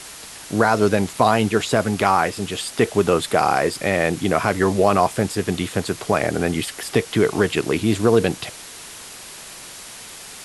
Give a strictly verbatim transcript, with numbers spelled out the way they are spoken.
rather than find your seven guys and just stick with those guys and, you know, have your one offensive and defensive plan and then you stick to it rigidly. He's really been t-